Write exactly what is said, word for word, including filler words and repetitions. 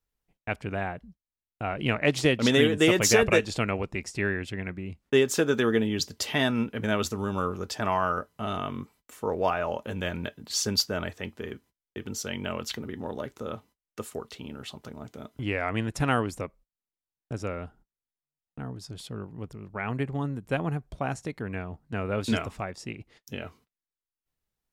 after that. Uh, you know, edge to edge. I mean, they, they had like said that, but that, I just don't know what the exteriors are going to be. They had said that they were going to use the ten. I mean, that was the rumor of the ten R um, for a while, and then since then, I think they they've been saying no, it's going to be more like the the fourteen or something like that. Yeah, I mean, the ten R was the as a ten R was a sort of with the rounded one. Did that one have plastic or no? No, that was just no. the five C. Yeah.